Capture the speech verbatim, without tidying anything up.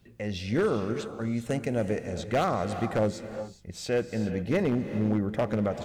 as yours, or are you thinking of it as God's? Because it said in the beginning, when we were talking about the